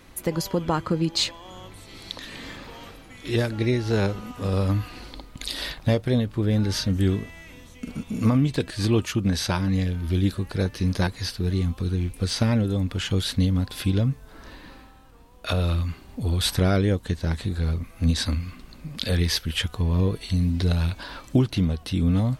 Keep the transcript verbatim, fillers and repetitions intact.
Ste gospod Bakovič? Ja, gre za... Uh, najprej ne povem, da sem bil... Imam itak zelo čudne sanje, veliko krat in take stvari, ampak da bi pa sanjal, da bom pa šel snemati film uh, v Avstralijo, kaj takega nisem res pričakoval in da ultimativno